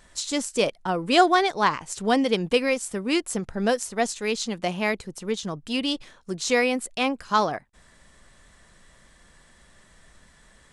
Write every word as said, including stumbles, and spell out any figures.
It's just it, a real one at last, one that invigorates the roots and promotes the restoration of the hair to its original beauty, luxuriance, and color.